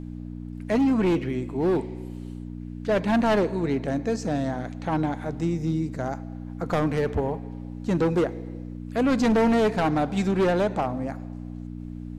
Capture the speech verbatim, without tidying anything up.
အဲ့ဒီဥပဒေတွေကိုပြဋ္ဌာန်းထားတဲ့ဥပဒေတိုင်းသက်ဆိုင်ရာဌာနအသီးသီးကအကောင့်ထဲပေါ်ကျင့်သုံးပြအဲ့လိုကျင့်သုံးတဲ့အခါမှာပြည်သူတွေကလည်းပါဝင်ရ